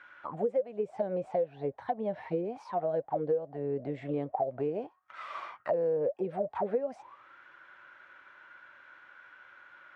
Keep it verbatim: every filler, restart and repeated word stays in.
Vous avez laissé un message, vous avez très bien fait, sur le répondeur de, de Julien Courbet. Euh, et vous pouvez aussi...